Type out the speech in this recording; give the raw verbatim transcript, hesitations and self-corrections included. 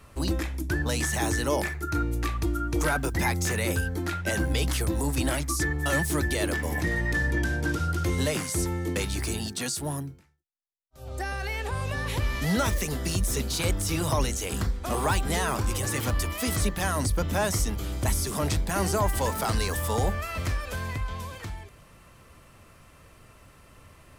We Lay's has it all. Grab a pack today and make your movie nights unforgettable. Lay's, bet you can eat just one. Nothing beats a Jet two holiday. But right now, you can save up to fifty pounds per person. That's two hundred pounds off for a family of four.